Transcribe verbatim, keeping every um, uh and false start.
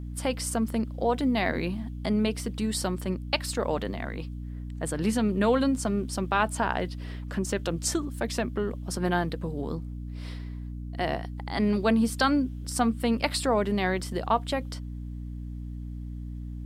takes something ordinary and makes it do something extraordinary. Altså ligesom Nolan, som, som bare tager et koncept om tid, for eksempel, og så vender han det på hovedet. Uh, and when he's done something extraordinary to the object,